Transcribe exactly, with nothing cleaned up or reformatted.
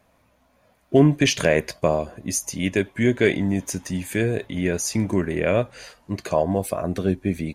Unbestreitbar ist jede Bürgerinitiative eher singulär und kaum auf andere Bewegungen